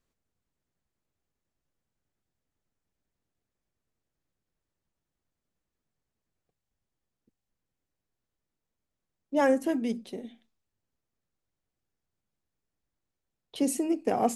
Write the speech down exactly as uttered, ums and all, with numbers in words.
Yani tabii ki. Kesinlikle.